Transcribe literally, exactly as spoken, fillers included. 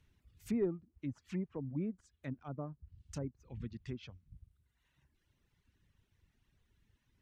Field is free from weeds and other types of vegetation.